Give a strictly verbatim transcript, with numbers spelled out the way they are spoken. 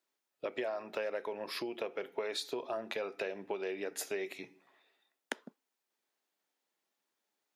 La pianta era conosciuta per questo anche al tempo degli Aztechi.